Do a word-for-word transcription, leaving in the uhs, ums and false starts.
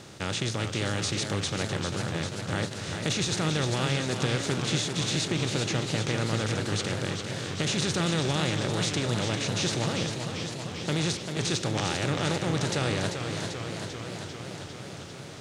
Now, she's like the R N C spokesman, I can't remember her name, right? And she's just on there lying that the, for the, she's, she's speaking for the Trump campaign, I'm on there for the Cruz campaign. And she's just on there lying that we're stealing elections, just lying. I mean, just it's just a lie. I don't, I don't know what to tell you.